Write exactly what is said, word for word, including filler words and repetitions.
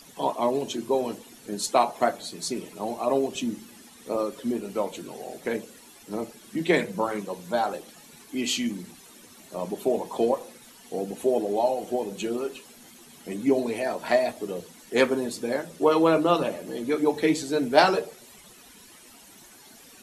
I want you to go and, and stop practicing sin. I don't, I don't want you uh, committing adultery no more, okay? Uh, you can't bring a valid issue uh, before the court or before the law, before the judge, and you only have half of the evidence there. Well, well, another half, man. Your, your case is invalid.